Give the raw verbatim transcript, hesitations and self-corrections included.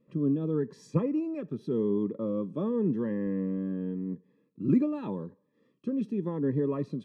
to another exciting episode of Vondran Legal Hour. Attorney Steve Vondran here, licensed